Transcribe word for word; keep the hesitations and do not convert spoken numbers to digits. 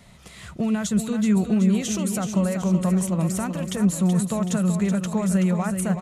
U našem studiju u Nišu sa kolegom Tomislavom Santračem su stočar, uzgajivač koza i ovaca